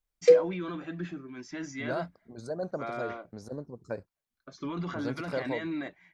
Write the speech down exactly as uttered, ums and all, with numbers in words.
قوي وانا ما بحبش الرومانسيه الزياده. لا مش زي ما انت ف متخيل، مش زي ما انت متخيل، اصل برضه مش زي خلي ما انت بالك متخيل يعني خالص. ان